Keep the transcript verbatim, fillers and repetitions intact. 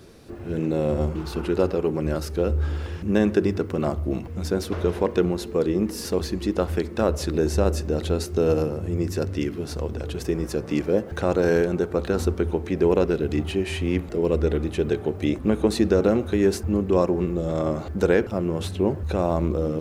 În societatea românească, neîntâlnită până acum, în sensul că foarte mulți părinți s-au simțit afectați, lezați de această inițiativă sau de aceste inițiative care îndepărtează pe copii de ora de religie și de ora de religie de copii. Noi considerăm că este nu doar un drept al nostru ca